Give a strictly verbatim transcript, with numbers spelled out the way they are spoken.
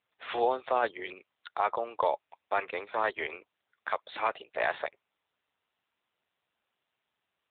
富安花園、亞公角、濱景花園及沙田第一城。